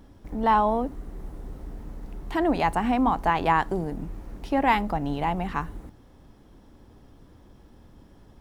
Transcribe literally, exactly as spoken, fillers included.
แล้วถ้าหนูอยากจะให้หมอจ่ายยาอื่นที่แรงกว่านี้ได้ไหมคะ